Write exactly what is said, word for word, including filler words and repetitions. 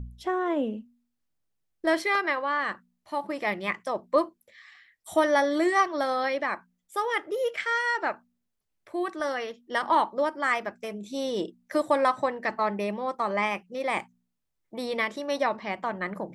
ใช่แล้วเชื่อไหมว่าพอคุยกันเนี้ยจบปุ๊บคนละเรื่องเลยแบบสวัสดีค่ะแบบพูดเลยแล้วออกลวดลายแบบเต็มที่คือคนละคนกับตอนเดโมตอนแรกนี่แหละดีนะที่ไม่ยอมแพ้ตอนนั้นของ